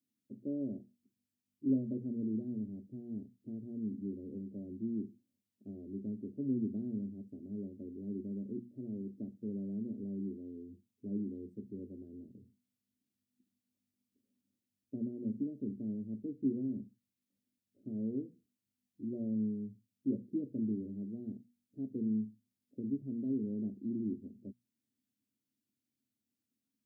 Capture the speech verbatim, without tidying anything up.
ก็ลองไปทำกันดูได้นะครับถ้าถ้าท่านอยู่ในองค์กรที่มีการเก็บข้อมูลอยู่บ้างนะครับสามารถลองไปไล่ดูได้ว่าเอ้ยถ้าเราจับตัวเราแล้วเนี่ยเราอยู่ในเราอยู่ในสเกลประมาณไหนต่อมาเนี่ยที่น่าสนใจนะครับก็คือว่าเขาลองเปรียบเทียบกันดูนะครับว่าถ้าเป็นคนที่ทำได้อยู่ในระดับ Elite เนี่ย